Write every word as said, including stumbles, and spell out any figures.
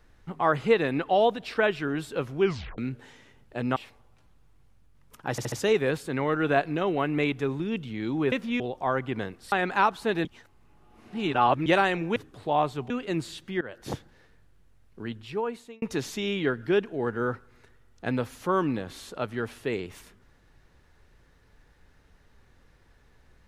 are hidden all the treasures of wisdom and knowledge. I say this in order that no one may delude you with evil arguments. I am absent in yet I am with plausible in spirit, rejoicing to see your good order and the firmness of your faith.